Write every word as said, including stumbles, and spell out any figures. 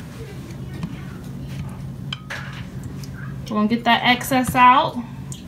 We're gonna get that excess out.